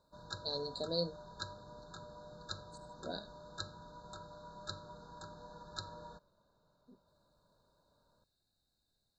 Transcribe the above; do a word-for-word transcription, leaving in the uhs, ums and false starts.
يعني كمان